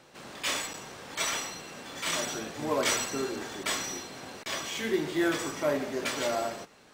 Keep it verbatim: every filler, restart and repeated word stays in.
Actually, more like a third of the frequency. Shooting here for trying to get uh,